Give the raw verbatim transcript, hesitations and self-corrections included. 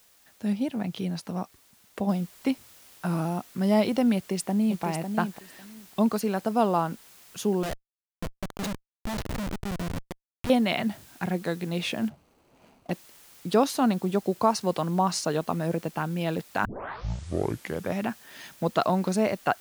Toi on hirveän kiinnostava pointti. Uh, mä jäin itse miettimään sitä niin päin, että niin, onko sillä tavallaan sulle kenen recognition. Että jos on niin kuin joku kasvoton massa, jota me yritetään miellyttää, voi tehdä. Mutta onko se, että